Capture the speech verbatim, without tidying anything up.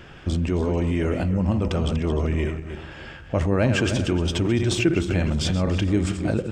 thousand euro a year and one hundred thousand euro a year. What we're anxious to do is to redistribute payments in order to give